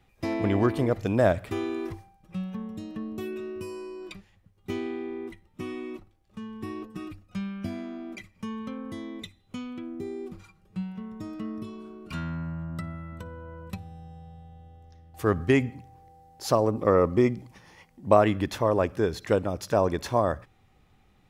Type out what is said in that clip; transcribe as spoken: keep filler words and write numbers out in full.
When you're working up the neck, for a big, solid, or a big bodied guitar like this, dreadnought style guitar,